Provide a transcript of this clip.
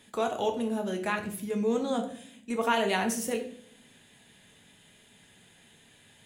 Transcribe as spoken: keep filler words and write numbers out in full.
Godt, ordningen har været i gang i fire måneder. Liberal Alliance selv